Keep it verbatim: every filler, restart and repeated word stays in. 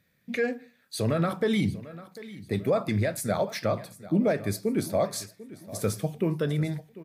sondern nach Berlin. Denn dort im Herzen der Hauptstadt, unweit des Bundestags, ist das Tochterunternehmen